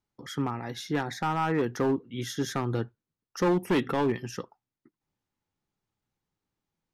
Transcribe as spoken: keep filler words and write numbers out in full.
是马来西亚沙拉越州仪式上的州最高元首。